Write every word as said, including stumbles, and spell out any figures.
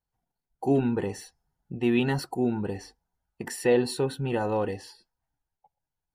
Cumbres, divinas cumbres, excelsos miradores.